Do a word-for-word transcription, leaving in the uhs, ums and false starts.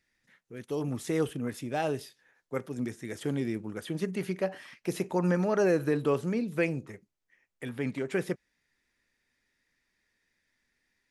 sobre todo museos, universidades, cuerpos de investigación y de divulgación científica, que se conmemora desde el dos mil veinte, el veintiocho de septiembre.